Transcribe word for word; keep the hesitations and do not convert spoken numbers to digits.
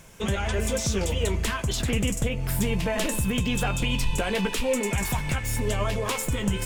Eine Fische wie im Kartenspiel, die Pixie-Bands, wie dieser Beat. Deine Betonung einfach Katzen, ja, aber du hast ja nichts.